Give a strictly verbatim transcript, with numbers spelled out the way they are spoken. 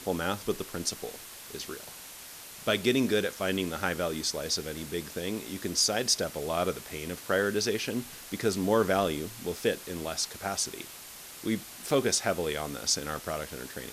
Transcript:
math, but the principle is real. By getting good at finding the high-value slice of any big thing, you can sidestep a lot of the pain of prioritization because more value will fit in less capacity. We focus heavily on this in our product owner training.